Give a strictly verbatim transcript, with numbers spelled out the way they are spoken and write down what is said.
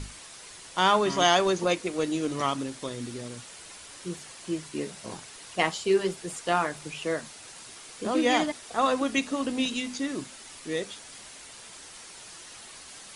I always like. I always liked it when you and Robin are playing together. He's he's beautiful. Cashew is the star for sure. Did oh yeah. Oh, it would be cool to meet you too, Rich.